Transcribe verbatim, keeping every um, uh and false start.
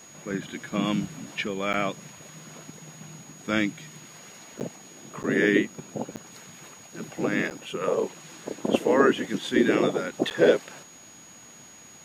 place to come, chill out, think, create, and plan. So as far as you can see down at that tip,